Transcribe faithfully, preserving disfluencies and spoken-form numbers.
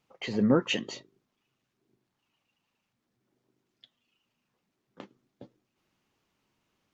to the merchant.